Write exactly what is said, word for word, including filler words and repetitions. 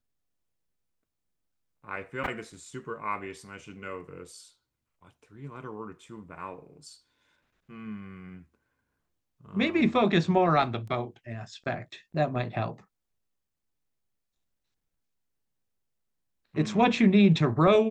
I feel like this is super obvious and I should know this. A three-letter word or two vowels? Hmm. Maybe Um, focus more on the boat aspect. That might help. It's what hmm. you need to row